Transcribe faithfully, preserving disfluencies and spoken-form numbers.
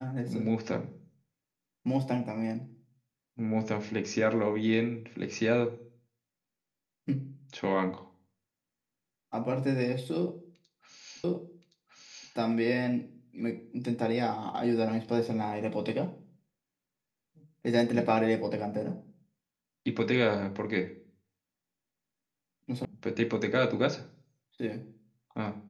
Ah, Un eso. Mustang. Mustang también. Un Mustang flexiarlo bien, flexiado. Yo banco. Aparte de eso, también me intentaría ayudar a mis padres en la, en la hipoteca. Literalmente le pagaré la hipoteca entera. ¿Hipoteca por qué? No sé. ¿Está hipotecada tu casa? Sí. Ah,